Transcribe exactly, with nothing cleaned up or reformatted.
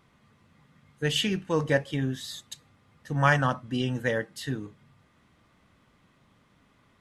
The sheep will get used to my not being there too.